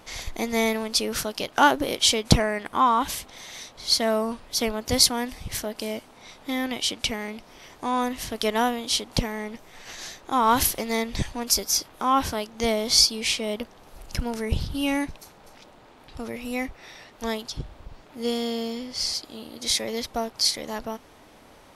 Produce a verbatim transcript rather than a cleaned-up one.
and then once you flick it up, it should turn off. So same with this one, you flick it down, it should turn on, flick it up, it should turn off, and then once it's off like this, you should come over here, over here, like this, you destroy this block, destroy that block,